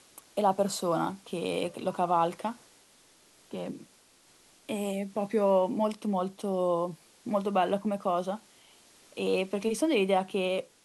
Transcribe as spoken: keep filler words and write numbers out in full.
e la persona che lo cavalca, che è proprio molto molto molto bella come cosa. E perché sono dell'idea che